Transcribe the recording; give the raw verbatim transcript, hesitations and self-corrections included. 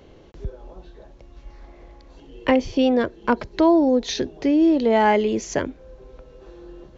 афина а кто лучше ты или алиса